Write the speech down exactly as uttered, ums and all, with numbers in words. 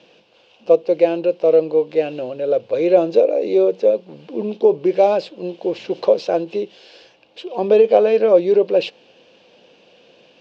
तत्त्वज्ञान र तरङ्ग ज्ञान हुनेलाई भइरहन्छ र यो चाहिँ उनको विकास, उनको सुख शान्ति अमेरिकालाई र युरोपलाई